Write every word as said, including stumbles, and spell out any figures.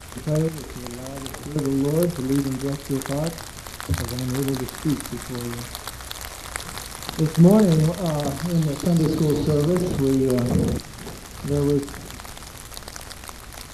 pray that you allow the Spirit of the Lord to lead and direct your thoughts as I'm able to speak before you. This morning uh, in the Sunday school service, we uh, there was